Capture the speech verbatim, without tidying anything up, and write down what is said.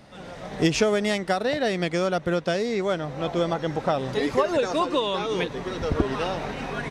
Y yo venía en carrera y me quedó la pelota ahí y bueno, no tuve más que empujarla. ¿Te dijo algo el Coco?